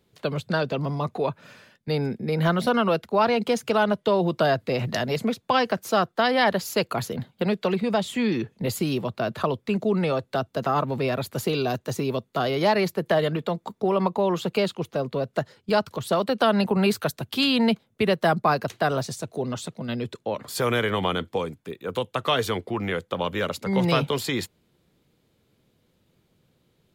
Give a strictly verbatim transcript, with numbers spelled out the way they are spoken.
tämmöistä näytelmän makua, niin, niin hän on sanonut, että kun arjen keskellä aina touhutaan ja tehdään, niin esimerkiksi paikat saattaa jäädä sekaisin. Ja nyt oli hyvä syy ne siivota, että haluttiin kunnioittaa tätä arvovierasta sillä, että siivottaa ja järjestetään. Ja nyt on kuulemma koulussa keskusteltu, että jatkossa otetaan niin kuin niskasta kiinni, pidetään paikat tällaisessa kunnossa kuin ne nyt on. Se on erinomainen pointti. Ja totta kai se on kunnioittavaa vierasta kohtaan, niin. Että on siistiä.